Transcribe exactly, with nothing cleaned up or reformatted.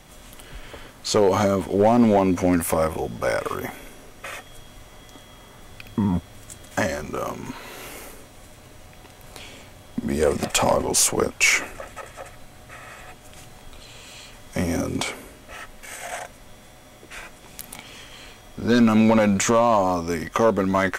So I have one one point five volt battery. Mm. And um, we have the toggle switch. And then I'm going to draw the carbon micro